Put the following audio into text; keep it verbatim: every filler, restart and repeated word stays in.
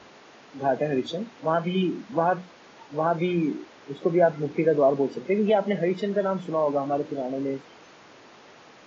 घाट है हरिश्चंद्र, वहाँ भी वहाँ वहाँ भी उसको भी आप मुक्ति का द्वार बोल सकते हैं, क्योंकि आपने हरिश्चंद्र का नाम सुना होगा हमारे पुराणों में।